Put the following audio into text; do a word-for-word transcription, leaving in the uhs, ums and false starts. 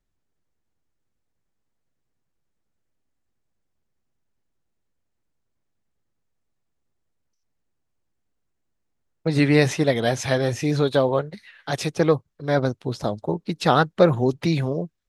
मुझे भी ऐसे ही लग रहा है, शायद ऐसे ही सोचा होगा उन्होंने। अच्छा चलो, मैं बस पूछता हूँ आपको कि चांद पर होती हूँ